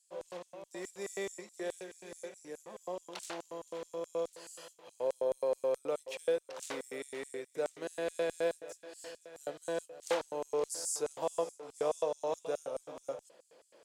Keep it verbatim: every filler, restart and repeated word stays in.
حالا که دیدمت همه قصه هم یادم